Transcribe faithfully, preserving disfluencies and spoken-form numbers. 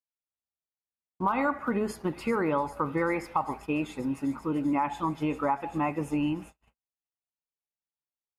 Meyer produced material for various publications, including National Geographic magazine,